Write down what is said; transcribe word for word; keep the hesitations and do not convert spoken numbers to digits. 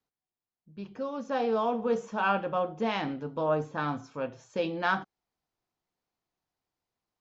Because I always heard about them, the boys answered, saying nothing.